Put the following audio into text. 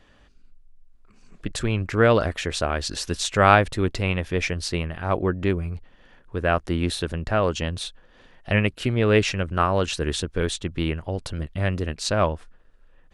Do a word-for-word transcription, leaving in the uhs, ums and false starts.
between drill exercises that strive to attain efficiency in outward doing without the use of intelligence, and an accumulation of knowledge that is supposed to be an ultimate end in itself,